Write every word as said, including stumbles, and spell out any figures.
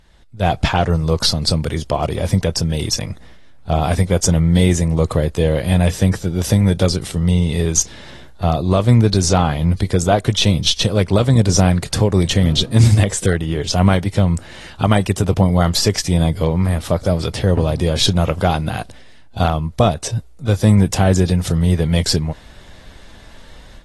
that pattern looks on somebody's body. I think that's amazing. Uh, I think that's an amazing look right there. And I think that the thing that does it for me is uh, loving the design, because that could change. Ch like loving a design could totally change in the next thirty years. I might become, I might get to the point where I'm sixty and I go, oh, man, fuck, that was a terrible idea. I should not have gotten that. Um, but the thing that ties it in for me that makes it more,